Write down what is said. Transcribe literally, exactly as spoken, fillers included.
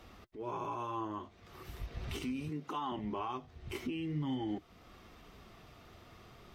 와, 기가 막히노.